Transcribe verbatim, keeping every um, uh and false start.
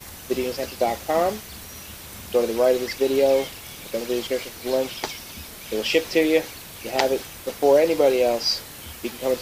video center dot com. Go to the right of this video, look under the description for the link. It will ship to you. You have it before anybody else. You can come